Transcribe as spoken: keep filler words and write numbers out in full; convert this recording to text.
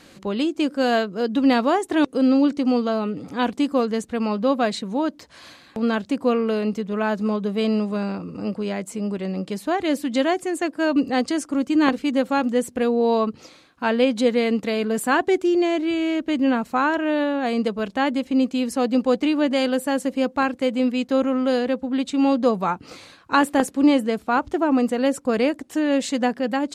politică. Dumneavoastră, în ultimul articol despre Moldova și vot, un articol intitulat Moldoveni nu vă încuiați singuri în închisoare, sugerați însă că acest scrutin ar fi de fapt despre o alegere între a-i lăsa pe tineri pe din afară, a-i îndepărta definitiv sau dimpotrivă de a-i lăsa să fie parte din viitorul Republicii Moldova. Asta spuneți de fapt, v-am înțeles corect și dacă da,